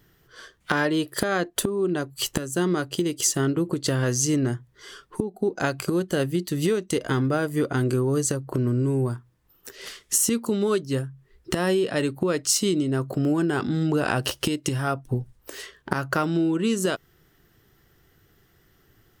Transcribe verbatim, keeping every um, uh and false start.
Alikaa tu na kukitazama kile kisanduku cha hazina, huku akiota vitu vyote ambavyo angeweza kununua. Siku moja, tai alikuwa chini na kumuona mbwa akiketi hapo. Akamuuliza,